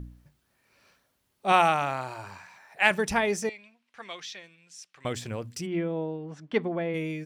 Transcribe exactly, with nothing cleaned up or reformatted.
Uh, advertising, promotions, promotional deals, giveaways,